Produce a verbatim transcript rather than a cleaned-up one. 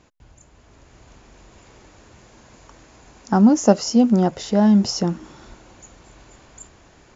а мы совсем не общаемся